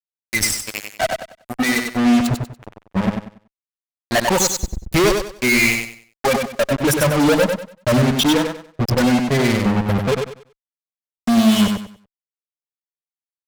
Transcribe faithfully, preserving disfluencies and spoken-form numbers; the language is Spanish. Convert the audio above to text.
este, un, la cosa que, eh, bueno, la película está muy buena, está muy chida, principalmente me encantó. Y